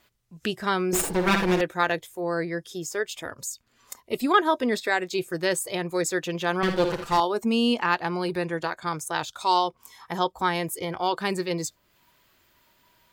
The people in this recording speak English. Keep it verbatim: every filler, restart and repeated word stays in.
becomes the recommended product for your key search terms. If you want help in your strategy for this and voice search in general, book a call with me at emilybinder dot com slash call. I help clients in all kinds of industries